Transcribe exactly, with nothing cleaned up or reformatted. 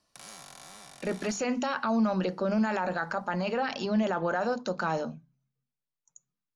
Representa a un hombre con una larga capa negra y un elaborado tocado.